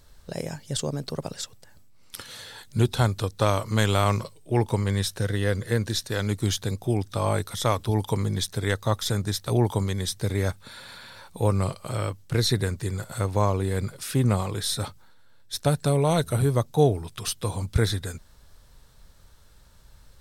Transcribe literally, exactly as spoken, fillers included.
ja, ja Suomen turvallisuuteen. Nythän tota, meillä on ulkoministerien entisten ja nykyisten kulta-aika. Sä oot ulkoministeri ja kaksi entistä ulkoministeriä on äh, presidentin vaalien finaalissa. Se taitaa olla aika hyvä koulutus tuohon presidentin.